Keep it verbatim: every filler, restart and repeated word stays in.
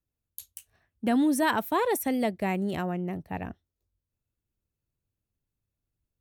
Da mu za a fara sallar gani a wannan karon.